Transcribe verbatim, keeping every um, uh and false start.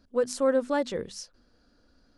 What sort of ledgers?